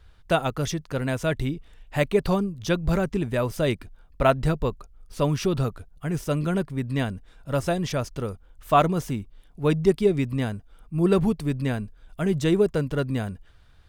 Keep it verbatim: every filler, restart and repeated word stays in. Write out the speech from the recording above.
ता आकर्षित करण्यासाठी हॅकॅथॉन जगभरातील व्यावसायिक, प्राध्यापक, संशोधक आणि संगणक विज्ञान, रसायनशास्त्र, फार्मसी, वैद्यकीय विज्ञान, मूलभूत विज्ञान आणि जैवतंत्रज्ञान